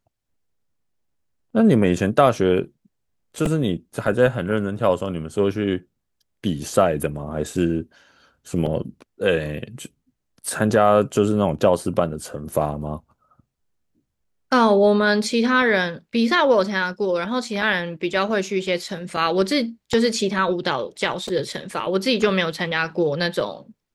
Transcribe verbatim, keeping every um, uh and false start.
那你们以前大学，就是你还在很认真跳的时候，你们是会去比赛的吗？还是什么？诶、就参加就是那种教师办的惩罚吗？哦，我们其他人比赛我有参加过，然后其他人比较会去一些惩罚，我自己就是其他舞蹈教室的惩罚，我自己就没有参加过那种